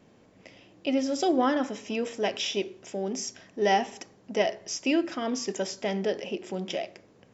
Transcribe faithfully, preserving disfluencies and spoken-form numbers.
it is also one of the few flagship phones left that still comes with a standard headphone jack